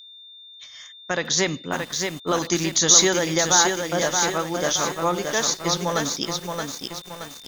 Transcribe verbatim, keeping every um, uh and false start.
Per exemple, la utilització del llevat per a fer begudes alcohòliques és molt antic.